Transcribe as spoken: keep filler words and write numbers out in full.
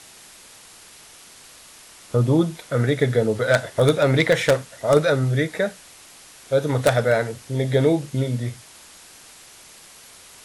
حدود أمريكا الجنوبية، حدود أمريكا الشم حدود أمريكا الولايات المتحدة يعني من الجنوب مين دي؟